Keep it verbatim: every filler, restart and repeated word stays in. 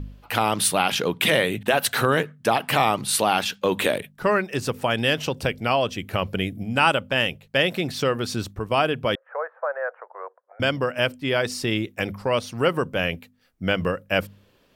com slash okay. That's current.com slash okay. Current is a financial technology company, not a bank. Banking services provided by Choice Financial Group, member F D I C, and Cross River Bank, member F D I C.